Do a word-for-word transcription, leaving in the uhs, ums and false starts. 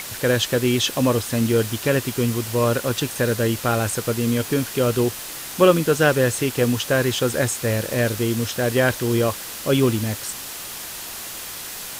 A kereskedés, a Marosszentgyörgyi Keleti Könyvudvar, a Csíkszeredai Pálász Akadémia könyvkiadó, valamint az Ábel Székely Mustár és az Eszter erdélyi mustár gyártója, a Jolimex.